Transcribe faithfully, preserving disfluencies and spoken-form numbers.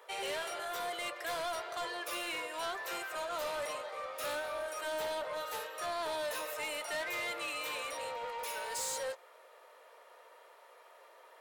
يا مالك قلبي وقطاري ماذا أختار في ترنيمي فالشد